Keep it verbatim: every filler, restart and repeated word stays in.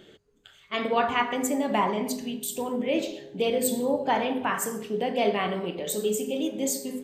And what happens in a balanced Wheatstone bridge? There is no current passing through the galvanometer. So basically this